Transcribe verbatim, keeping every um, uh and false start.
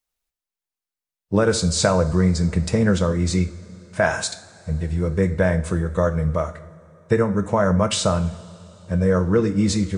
Lettuce and salad greens in containers are easy, fast, and give you a big bang for your gardening buck. They don't require much sun, and they are really easy to